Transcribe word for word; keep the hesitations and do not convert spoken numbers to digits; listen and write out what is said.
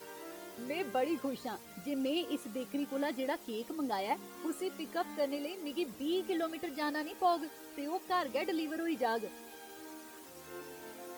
में बड़ी खुश हाँ जे में इस बेकरी कोला जेड़ा केक मंगाया उसी पिकअप करने लिए मिगी बीस किलोमीटर जाना नहीं पौग ते ओह घर गै डिलीवर होई जाग।